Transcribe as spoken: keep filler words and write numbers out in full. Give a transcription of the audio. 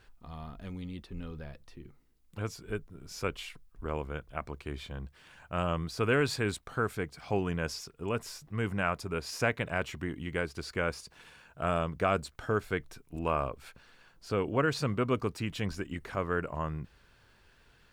uh, and we need to know that too. That's it, such relevant application. Um, so there's his perfect holiness. Let's move now to the second attribute you guys discussed, um, God's perfect love. So what are some biblical teachings that you covered on